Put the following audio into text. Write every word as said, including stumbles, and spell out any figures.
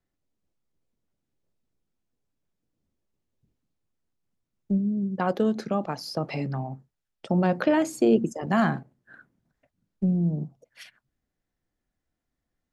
음, 나도 들어봤어, 배너. 정말 클래식이잖아. 음,